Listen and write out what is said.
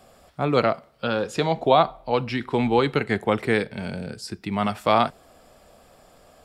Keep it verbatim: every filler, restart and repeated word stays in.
Allora, eh, siamo qua oggi con voi perché qualche eh, settimana fa